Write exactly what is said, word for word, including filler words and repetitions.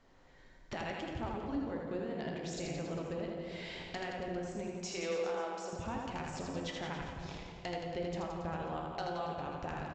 that I could probably work with and understand a little bit. And I've been listening to um, some podcasts on witchcraft, and they talk about a lot, a lot about that.